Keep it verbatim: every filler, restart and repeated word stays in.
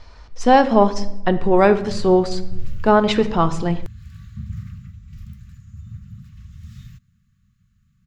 Serve hot and pour over the sauce. Garnish with parsley.